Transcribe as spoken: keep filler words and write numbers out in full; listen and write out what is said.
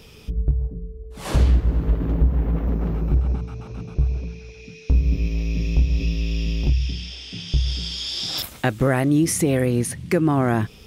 A brand new series, Gomorrah.